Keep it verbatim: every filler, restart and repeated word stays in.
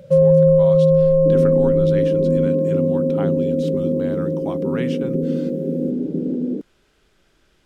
forth across different organizations in a, in a more timely and smooth manner in cooperation.